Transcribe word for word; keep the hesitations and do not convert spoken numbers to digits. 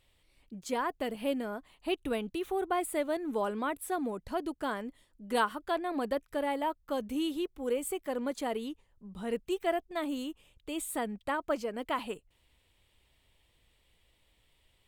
ज्या तऱ्हेनं हे ट्वेंटी फोर बाय सेवन वॉलमार्टचं मोठं दुकान ग्राहकांना मदत करायला कधीही पुरेसे कर्मचारी भरती करत नाही, ते संतापजनक आहे.